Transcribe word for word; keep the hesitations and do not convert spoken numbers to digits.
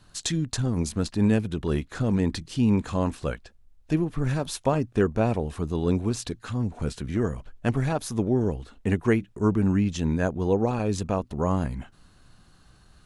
two tongues must inevitably come into keen conflict. They will perhaps fight their battle for the linguistic conquest of Europe, and perhaps of the world, in a great urban region that will arise about the Rhine.